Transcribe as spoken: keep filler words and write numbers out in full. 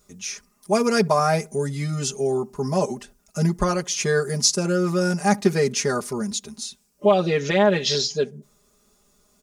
Why would I buy or use or promote a New Products chair instead of an Activate chair, for instance? Well, the advantage is that